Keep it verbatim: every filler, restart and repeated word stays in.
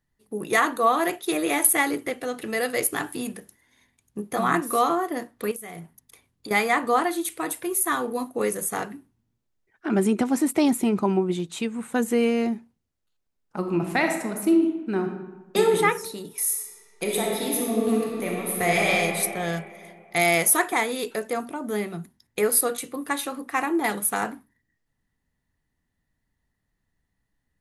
E agora que ele é C L T pela primeira vez na vida. Então Nossa. agora, pois é. E aí agora a gente pode pensar alguma coisa, sabe? Ah, mas então vocês têm assim como objetivo fazer alguma festa ou assim? Não, não Eu tem já isso. quis. Eu já quis muito ter uma festa. É, só que aí eu tenho um problema. Eu sou tipo um cachorro caramelo, sabe?